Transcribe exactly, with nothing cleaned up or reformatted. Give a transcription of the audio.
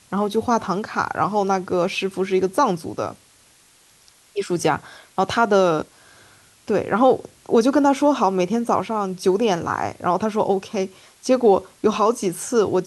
然后就画唐卡，然后那个师傅是一个藏族的艺术家，然后他的对，然后我就跟他说好，每天早上九点来，然后他说 OK，结果有好几次我